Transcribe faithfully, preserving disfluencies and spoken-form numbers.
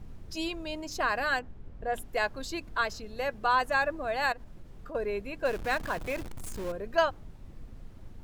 ची मिन शारांत रस्त्याकुशीक आशिल्ले बाजार म्हळ्यार खरेदी करप्यांखातीर स्वर्ग.